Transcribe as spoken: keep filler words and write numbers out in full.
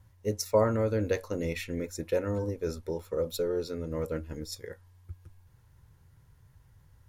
Its far northern declination makes it generally visible for observers in the northern hemisphere.